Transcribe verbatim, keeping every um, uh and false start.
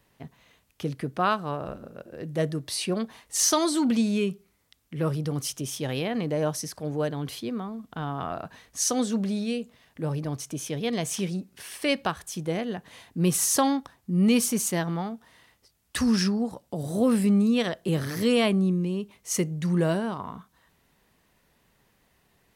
quelque part, euh, d'adoption, sans oublier leur identité syrienne. Et d'ailleurs, c'est ce qu'on voit dans le film. Hein, euh, sans oublier leur identité syrienne. La Syrie fait partie d'elle, mais sans nécessairement toujours revenir et réanimer cette douleur